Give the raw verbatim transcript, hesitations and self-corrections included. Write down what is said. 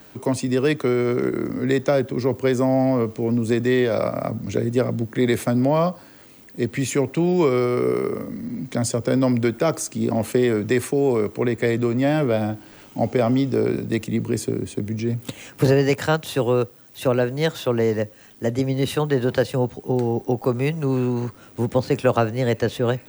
Considérer que l'État est toujours présent pour nous aider à, j'allais dire, à boucler les fins de mois, et puis surtout euh, qu'un certain nombre de taxes qui ont fait défaut pour les Calédoniens ben, ont permis de, d'équilibrer ce, ce budget. Vous avez des craintes sur, euh, sur l'avenir, sur les, la diminution des dotations aux, aux, aux communes, ou vous pensez que leur avenir est assuré ?